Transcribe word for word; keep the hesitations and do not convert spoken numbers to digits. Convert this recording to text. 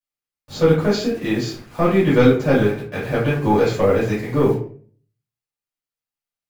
So the question is, how do you develop talent and have them go as far as they can go?